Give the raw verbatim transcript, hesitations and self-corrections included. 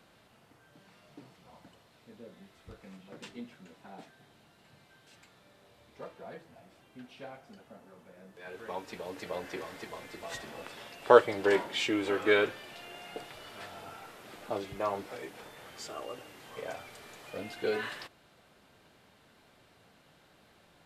It does. It's freaking like an inch from the top. The truck drives nice. Huge shocks in the front real bad. Yeah, it's bouncy, bouncy, bouncy, bouncy, bouncy, bouncy, bouncy. Parking brake shoes are good. How's your downpipe? Solid. Yeah. Front's good.